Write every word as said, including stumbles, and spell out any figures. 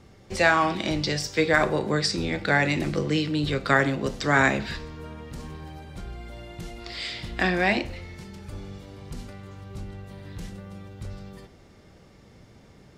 Down and just figure out what works in your garden, and believe me, your garden will thrive. All right.